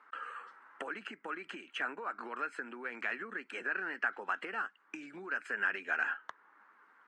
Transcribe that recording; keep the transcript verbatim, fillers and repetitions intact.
Poliki-poliki txangoak gordetzen duen gailurrik ederrenetako batera inguratzen ari gara.